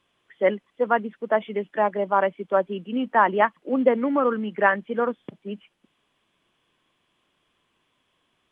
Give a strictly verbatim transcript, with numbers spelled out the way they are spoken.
Se va discuta și despre agrevarea situației din Italia, unde numărul migranților sosiți